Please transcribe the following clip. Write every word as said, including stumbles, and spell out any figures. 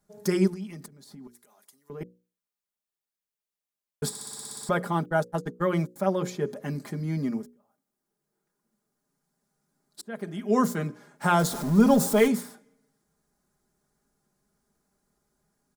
daily intimacy with God. Can you relate? By contrast, has a growing fellowship and communion with God. Second, the orphan has little faith